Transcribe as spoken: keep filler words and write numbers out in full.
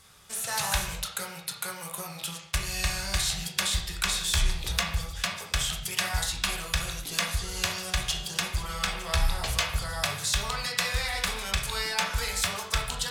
Tócame, tócame con tus pies, despacito que se sienta. Cuando suspiras y quiero verte así, la noche te locura me va a bajar. Que solo te vea y tú me puedas ver, solo para escuchar